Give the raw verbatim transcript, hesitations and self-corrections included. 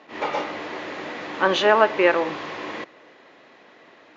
анжела перл.